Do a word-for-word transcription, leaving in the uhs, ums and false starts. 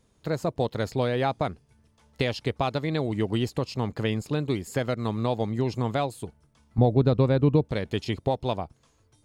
Tresa potreslo je Japan. Teške padavine u jugoistočnom Queenslandu i severnom Novom Južnom Velsu mogu da dovedu do pretećih poplava.